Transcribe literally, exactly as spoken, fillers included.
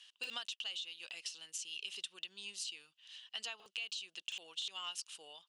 With much pleasure, Your Excellency, if it would amuse you, and I will get you the torch you ask for.